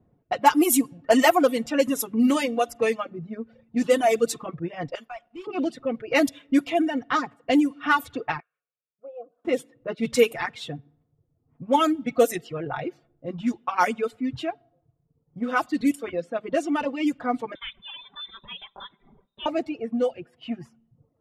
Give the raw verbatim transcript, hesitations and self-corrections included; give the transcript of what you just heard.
That means you a level of intelligence of knowing what's going on with you, you then are able to comprehend. And by being able to comprehend, you can then act, and you have to act. We insist that you take action. One, because it's your life, and you are your future. You have to do it for yourself. It doesn't matter where you come from. Poverty is no excuse.